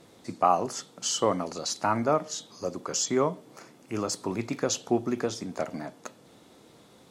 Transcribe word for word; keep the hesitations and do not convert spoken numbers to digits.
Els principals són els estàndards, l'educació i les polítiques públiques d'Internet.